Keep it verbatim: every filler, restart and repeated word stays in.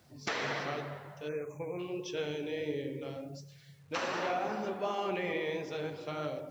خط خون چنین است نگهبانی ز خط